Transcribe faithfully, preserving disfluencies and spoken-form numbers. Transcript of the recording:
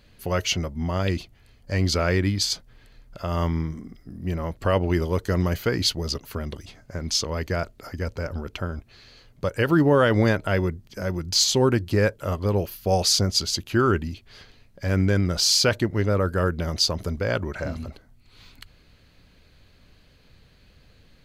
reflection of my anxieties. Um, you know, probably the look on my face wasn't friendly. And so I got, I got that in return. But everywhere I went, I would, I would sort of get a little false sense of security. And then the second we let our guard down, something bad would happen. Mm-hmm.